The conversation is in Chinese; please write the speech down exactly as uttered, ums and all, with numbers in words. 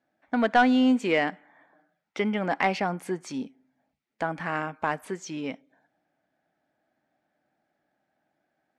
那么当英英姐真正的爱上自己，当她把自己